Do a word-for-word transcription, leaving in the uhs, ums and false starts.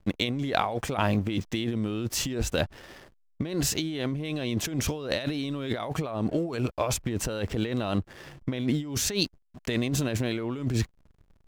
en endelig afklaring ved dette møde tirsdag. Mens E M hænger i en tynd tråd, er det endnu ikke afklaret, om O L også bliver taget af kalenderen. Men I O C, den internationale olympiske